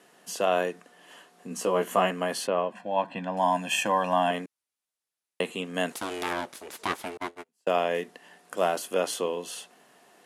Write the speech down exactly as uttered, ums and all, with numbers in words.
side. And so I find myself walking along the shoreline, making mental notes with different side glass vessels,